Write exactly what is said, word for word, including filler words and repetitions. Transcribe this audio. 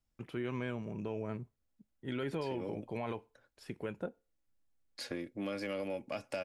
Construyó el medio mundo, weón. Y lo hizo Sí, como, como- como a los cincuenta. sí, como encima como hasta